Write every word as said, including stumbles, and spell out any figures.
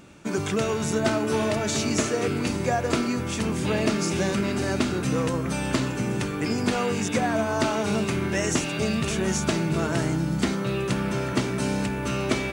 The clothes that I wore, she said, we've got a mutual friend standing at the door. And you know he's got our best interest in mind.